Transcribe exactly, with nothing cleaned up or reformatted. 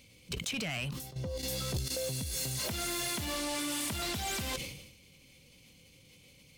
today.